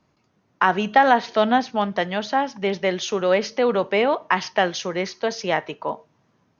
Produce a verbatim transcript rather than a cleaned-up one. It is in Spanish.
Habita las zonas montañosas desde el suroeste europeo hasta el sureste asiático.